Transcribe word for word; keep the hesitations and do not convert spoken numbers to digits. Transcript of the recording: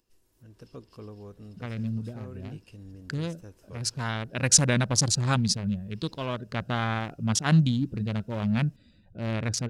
kalian yang udah ada ke reksadana pasar saham misalnya. Itu kalau kata Mas Andi perencana keuangan, reksadana